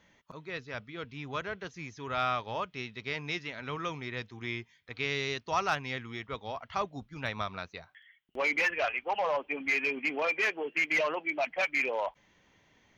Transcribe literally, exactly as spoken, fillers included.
ဟုတ်ကဲ့ဆရာပြီးတော့ဒီ water taxi ဆိုတာကောဒီတကယ်နေ့စဉ်အလုံးလုံးနေတဲ့သူတွေတကယ်သွားလာနေတဲ့လူတွေအတွက်ကောအထောက်အကူပြုနိုင်မှာမလားဆရာဝိုင်ဘက်ကလေပေါ်ပေါ်တော့အဆင်ပြေသေးဘူးဒီဝိုင်ဘက်ကိုစီတီအောင်လုပ်ပြီးမှထပ်ပြီးတော့